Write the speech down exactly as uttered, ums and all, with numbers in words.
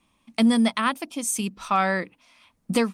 And then the advocacy part, there